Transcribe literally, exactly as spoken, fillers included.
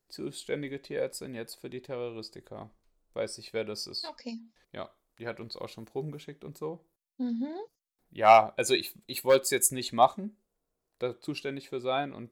zuständige Tierärztin jetzt für die Terroristika. Weiß ich, wer das ist. Okay. Ja, die hat uns auch schon Proben geschickt und so. Mhm. Ja, also ich, ich wollte es jetzt nicht machen, da zuständig für sein und